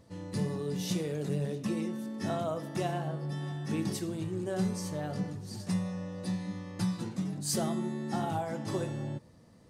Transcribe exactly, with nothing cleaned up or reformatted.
will share the gift of God between themselves. Some are quick